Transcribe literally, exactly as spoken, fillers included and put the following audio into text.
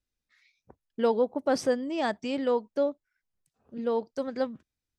लोगों को पसंद नहीं आती है। लोग तो लोग तो मतलब